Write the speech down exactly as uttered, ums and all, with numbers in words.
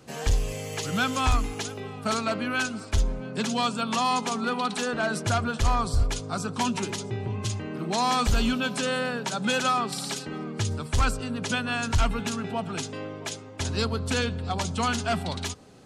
Remember, fellow Liberians, it was the love of liberty that established us as a country. It was the unity that made us the first independent African republic. And it will take our joint effort